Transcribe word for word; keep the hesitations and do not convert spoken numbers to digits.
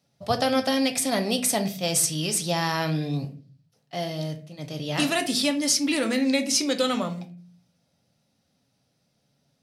Οπότε όταν ξανανοίξαν θέσεις για ε, την εταιρεία... Ήβρα τυχαία μια συμπληρωμένη αίτηση με το όνομά μου.